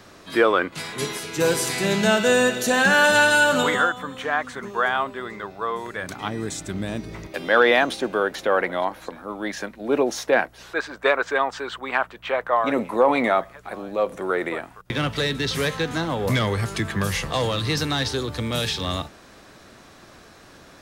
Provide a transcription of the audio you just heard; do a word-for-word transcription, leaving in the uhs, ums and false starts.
Dylan. It's just another town. We heard from Jackson Browne doing The Road and Iris DeMent. And Mary Amsterberg starting off from her recent Little Steps. This is Dennis Elsis. We have to check our... You know, growing up, I loved the radio. You're going to play this record now? Or? No, we have to do commercial. Oh, well, here's a nice little commercial on it.